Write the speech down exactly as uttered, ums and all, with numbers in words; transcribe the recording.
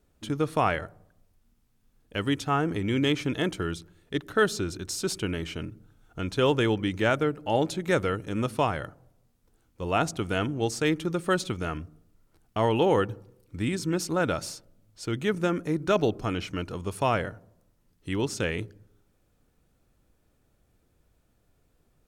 To the fire. Every time a new nation enters, it curses its sister nation, until they will be gathered all together in the fire. The last of them will say to the first of them, Our Lord, these misled us, so give them a double punishment of the fire. He will say,